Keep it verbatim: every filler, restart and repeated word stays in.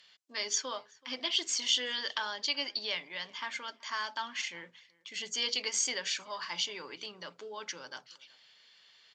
没错，哎，但是其实呃，这个演员他说他当时就是接这个戏的时候还是有一定的波折的。